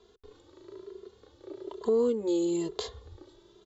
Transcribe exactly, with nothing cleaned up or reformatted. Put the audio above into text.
о нет